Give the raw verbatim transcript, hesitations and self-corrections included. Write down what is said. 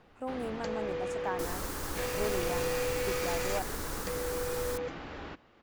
พรุ่งนี้มันวันหยุดราชการนะ รู้หรือยัง ปิดแล้วด้วย